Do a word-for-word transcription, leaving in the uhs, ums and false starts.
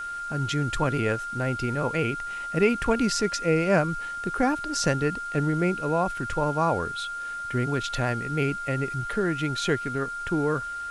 On June twentieth, nineteen oh eight, at eight twenty-six a m, the craft ascended and remained aloft for twelve hours, during which time it made an encouraging circular tour